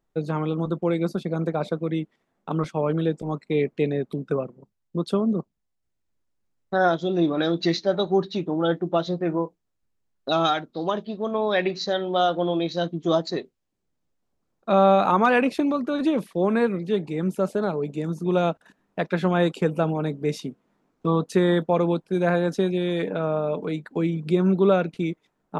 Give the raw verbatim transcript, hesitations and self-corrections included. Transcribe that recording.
ঝামেলার মধ্যে পড়ে গেছো, সেখান থেকে আশা করি আমরা সবাই মিলে তোমাকে টেনে তুলতে পারবো। বুঝছো বন্ধু? হ্যাঁ আসলেই মানে আমি চেষ্টা তো করছি, তোমরা একটু পাশে থেকো। আর তোমার কি কোনো অ্যাডিকশন বা কোনো নেশা কিছু আছে? আহ, আমার অ্যাডিকশন বলতে ওই যে ফোনের যে গেমস আছে না, ওই গেমস গুলা একটা সময় খেলতাম অনেক বেশি। তো হচ্ছে পরবর্তীতে দেখা গেছে যে আহ, ওই ওই গেম গুলো আর কি